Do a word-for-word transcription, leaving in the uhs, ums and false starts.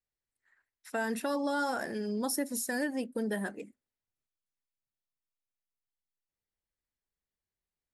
فإن شاء الله المصيف السنة دي يكون دهب يعني.